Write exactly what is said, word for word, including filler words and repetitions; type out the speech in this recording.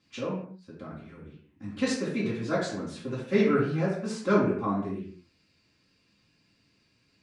"Joe," said Don Quixote, "and kiss the feet of his excellence for the favor he has bestowed upon thee."